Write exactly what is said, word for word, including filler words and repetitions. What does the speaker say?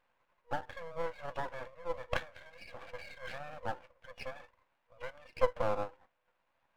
Aucune mesure d'envergure n'est prévue sur ce sujet dans ce budget deux mille quatorze.